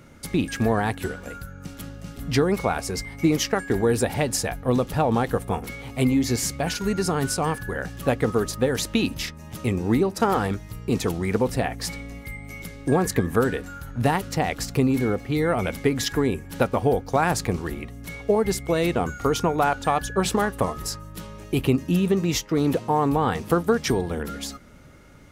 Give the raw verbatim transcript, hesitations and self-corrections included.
speech more accurately. During classes, the instructor wears a headset or lapel microphone and uses specially designed software that converts their speech in real time into readable text. Once converted, that text can either appear on a big screen that the whole class can read or displayed on personal laptops or smartphones. It can even be streamed online for virtual learners.